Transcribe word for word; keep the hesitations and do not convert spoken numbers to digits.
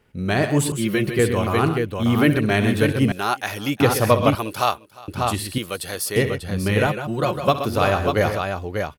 میں اس ایونٹ کے دوران ایونٹ مینیجر کی نااہلی کے سبب برہم تھا، جس کی وجہ سے میرا پورا وقت ضائع ہو گیا۔